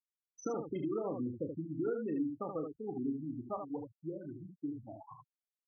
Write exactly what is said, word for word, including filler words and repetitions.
Saint-Fridolin de Châtillon et une saint patron de l'église paroissiale du Sénat.